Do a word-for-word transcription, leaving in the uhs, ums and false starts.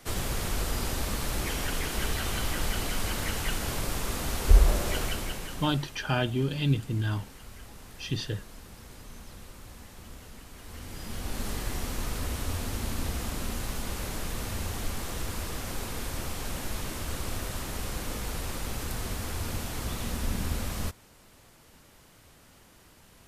Going to charge you anything now, she said.